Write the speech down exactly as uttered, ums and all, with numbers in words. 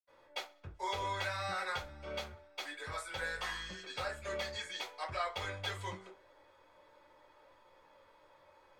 Oh na na, we dey hustle every day. Life no be easy, I black one different.